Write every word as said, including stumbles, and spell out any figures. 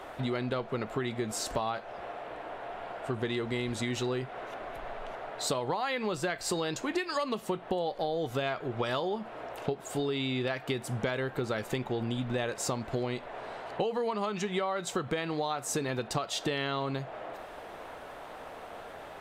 you end up in a pretty good spot for video games usually. So Ryan was excellent. We didn't run the football all that well. Hopefully that gets better because I think we'll need that at some point. Over one hundred yards for Ben Watson and a touchdown.